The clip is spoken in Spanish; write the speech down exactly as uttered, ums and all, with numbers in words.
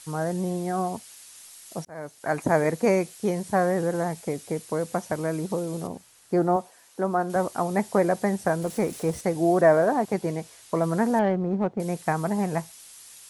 Mamá del niño, o sea, al saber que quién sabe, ¿verdad?, que, que puede pasarle al hijo de uno, que uno lo manda a una escuela pensando que, que es segura, ¿verdad? Que tiene, por lo menos la de mi hijo tiene cámaras en las